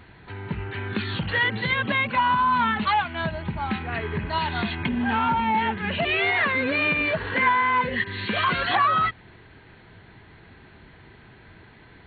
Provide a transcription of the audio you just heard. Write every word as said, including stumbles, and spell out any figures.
I don't know this song. No, I don't. I ever hear you say